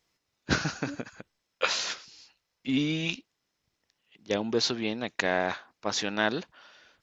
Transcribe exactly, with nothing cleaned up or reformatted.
Y ya un beso bien acá pasional.